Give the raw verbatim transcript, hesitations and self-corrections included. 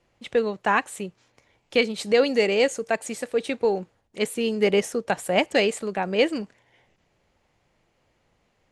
A gente pegou o táxi, que a gente deu o endereço, o taxista foi tipo, esse endereço tá certo? É esse lugar mesmo?